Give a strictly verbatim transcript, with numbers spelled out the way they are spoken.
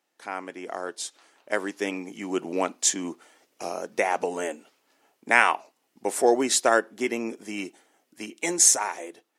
comedy, arts, everything you would want to uh, dabble in. Now, before we start getting the the inside